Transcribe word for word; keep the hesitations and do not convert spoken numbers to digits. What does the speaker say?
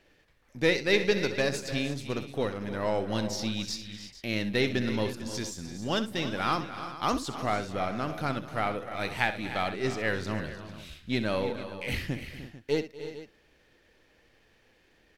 They, they've been the best teams, but of course, I mean, they're all one seeds, and they've been the most consistent. One thing that I'm I'm surprised about, and I'm kind of proud, of, like happy about, it, is Arizona. You know, it, it